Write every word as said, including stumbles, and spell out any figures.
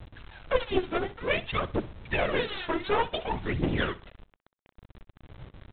I think you've done a great job. There is, for example, over here.